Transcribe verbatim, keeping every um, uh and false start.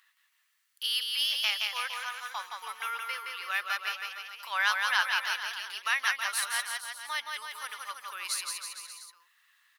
E P F অ'ৰ ধন সম্পূৰ্ণৰূপে উলিওৱাৰ বাবে কৰা মোৰ আবেদন তিনিবাৰ নাকচ হোৱাত মই দুখ অনুভৱ কৰিছোঁ।